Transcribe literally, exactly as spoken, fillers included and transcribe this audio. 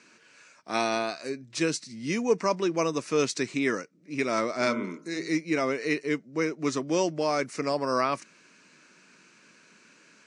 Uh, just, you were probably one of the first to hear it. You know, um, mm. it, you know, it, it, it was a worldwide phenomenon after.